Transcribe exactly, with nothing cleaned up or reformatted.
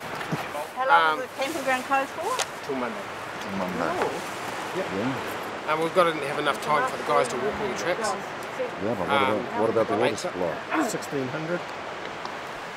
How long um, was the camping ground closed for? Till Monday. Till Monday. Oh. Yep. Yeah. Um, we've got to have enough time for the guys to walk all the tracks. Yeah, but what, um, about, what about the water supply? sixteen hundred.